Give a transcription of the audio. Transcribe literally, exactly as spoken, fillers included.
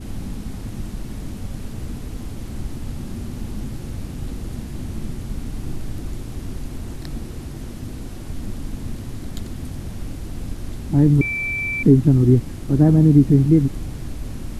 Tension हो रही है। पता है मैंने रिसेंटली